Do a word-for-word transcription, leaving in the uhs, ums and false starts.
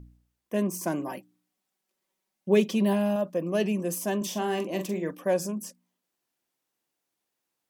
than sunlight. Waking up and letting the sunshine enter your presence